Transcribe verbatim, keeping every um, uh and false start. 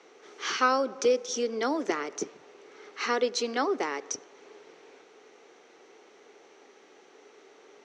How did you know that? How did you know that?